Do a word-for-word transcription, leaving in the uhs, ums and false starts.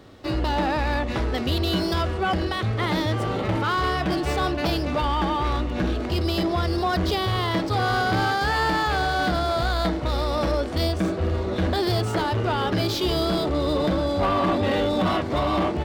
The meaning of romance, if I've done something wrong, give me one more chance. Oh, oh, this, this I promise you. Promise, I promise.